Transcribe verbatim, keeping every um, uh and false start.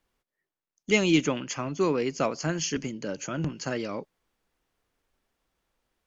另一种常作为早餐食品的传统菜肴。